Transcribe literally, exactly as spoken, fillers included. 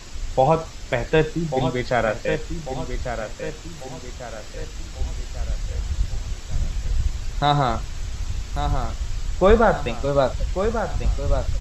बहुत बेहतर थी, दिल बेचारा थे, दिल बेचारा थे, दिल बेचारा थे, दिल बेचारा थे। हाँ हाँ हाँ हाँ, कोई बात नहीं, कोई बात नहीं, कोई बात नहीं, कोई बात नहीं।